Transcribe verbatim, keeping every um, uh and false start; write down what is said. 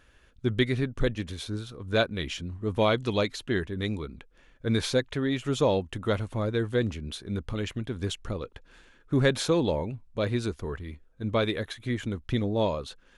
The bigoted prejudices of that nation revived the like spirit in England, and the sectaries resolved to gratify their vengeance in the punishment of this prelate, who had so long, by his authority, and by the execution of penal laws,